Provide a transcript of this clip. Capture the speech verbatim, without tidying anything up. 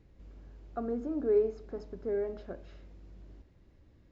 Amazing Grace Presbyterian Church